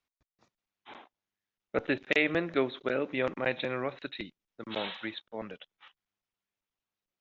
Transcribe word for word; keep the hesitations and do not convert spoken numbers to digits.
"But this payment goes well beyond my generosity," the monk responded.